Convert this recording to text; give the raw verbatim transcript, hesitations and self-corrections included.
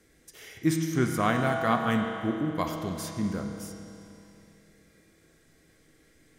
ist für Seiler gar ein Beobachtungshindernis.